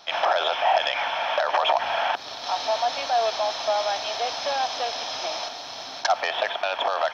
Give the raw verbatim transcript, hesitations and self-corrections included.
In present heading Air Force One. Affirmative, I will confirm an injector after six minutes. Copy, six minutes for evacuation.